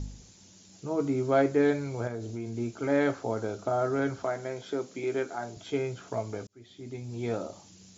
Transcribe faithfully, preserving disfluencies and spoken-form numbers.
No dividend has been declared for the current financial period, unchanged from the preceding year.